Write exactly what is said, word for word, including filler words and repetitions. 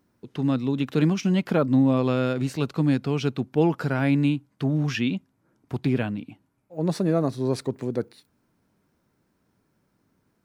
tu mať ľudí, ktorí možno nekradnú, ale výsledkom je to, že tu pol krajiny túži po tyranii. Ono sa nedá na to zase odpovedať